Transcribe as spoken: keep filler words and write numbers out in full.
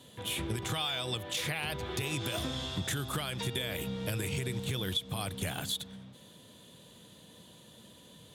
The trial of Chad Daybell from True Crime Today and the Hidden Killers podcast.